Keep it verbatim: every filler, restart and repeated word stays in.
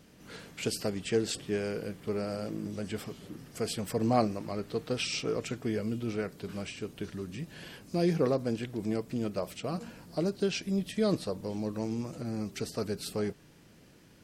przedstawicielstwie, które będzie kwestią formalną, ale to też oczekujemy dużej aktywności od tych ludzi. No ich rola będzie głównie opiniodawcza, ale też inicjująca, bo mogą przedstawiać swoje